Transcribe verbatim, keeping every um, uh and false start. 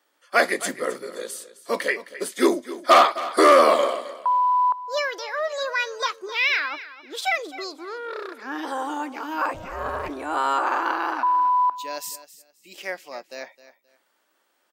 I can do better than this. Okay, let's do ha ha. You're the only one left now. You shouldn't be. Oh, no, no, no. Just be careful out there.